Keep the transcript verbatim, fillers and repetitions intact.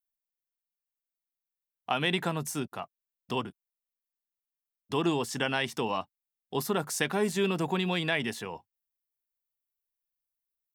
アメリカの通貨、ドル。ドルを知らない人は、おそらく世界中のどこにもいないでしょう。